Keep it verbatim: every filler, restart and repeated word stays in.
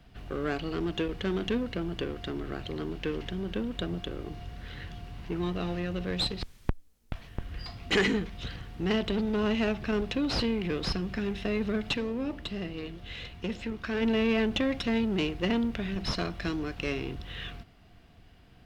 Rattle-a-ma-doo, dum-a-doo, dum-a-doo, dum-a-rattle-a-ma-doo, dum-a-doo, dum-a-doo. You want all the other verses? Madam, I have come to see you, some kind favor to obtain. If you'll kindly entertain me, then perhaps I'll come again.